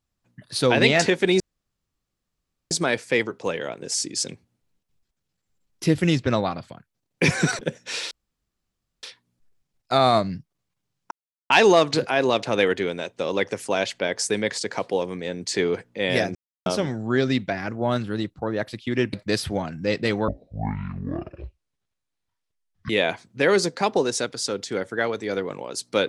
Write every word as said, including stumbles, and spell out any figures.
So I think Leanne, Tiffany's my favorite player on this season. Tiffany's been a lot of fun. um, I loved I loved how they were doing that though, like the flashbacks. They mixed a couple of them in too, and yeah, um, some really bad ones, really poorly executed. Like this one, they they were. Yeah, there was a couple this episode too. I forgot what the other one was, but